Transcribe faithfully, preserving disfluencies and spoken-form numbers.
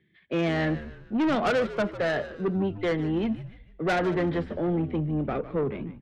and, you know, other stuff that would meet their needs rather than just only thinking about coding.